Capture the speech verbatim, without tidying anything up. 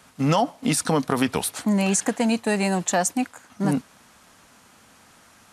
но искаме правителство. Не искате нито един участник?